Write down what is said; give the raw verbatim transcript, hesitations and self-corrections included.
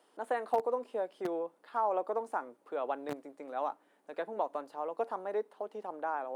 นักแสดงเขาก็ต้องเคลียร์คิวเข้าแล้วก็ต้องสั่งเผื่อวันนึงจริงๆแล้วอ่ะแต่แกเพิ่งบอกตอนเช้าเราก็ทำไม่ได้เท่าที่ทำได้แล้ว